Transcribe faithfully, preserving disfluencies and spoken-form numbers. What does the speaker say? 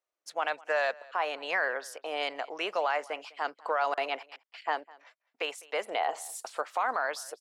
is one of the pioneers in legalizing hemp growing and hemp-based business for farmers